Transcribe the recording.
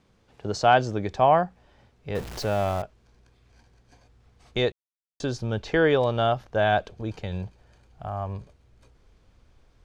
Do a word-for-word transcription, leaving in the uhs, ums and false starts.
to the sides of the guitar. It, uh, it is the material enough that we can um,